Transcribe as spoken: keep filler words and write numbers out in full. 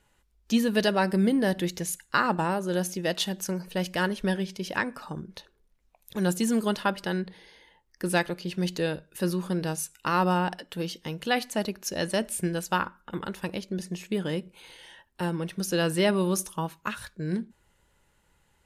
Diese wird aber gemindert durch das Aber, sodass die Wertschätzung vielleicht gar nicht mehr richtig ankommt. Und aus diesem Grund habe ich dann gesagt, okay, ich möchte versuchen, das Aber durch ein gleichzeitig zu ersetzen. Das war am Anfang echt ein bisschen schwierig und ich musste da sehr bewusst drauf achten.